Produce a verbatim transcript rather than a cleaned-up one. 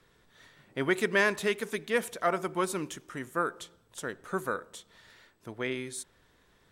A wicked man taketh a gift out of the bosom to pervert, sorry, pervert the ways